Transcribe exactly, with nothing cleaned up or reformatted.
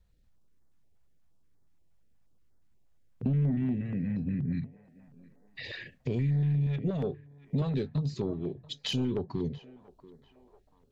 うんうんうんうんうんうん。ええ、もう、なんで、なんでそう、中国、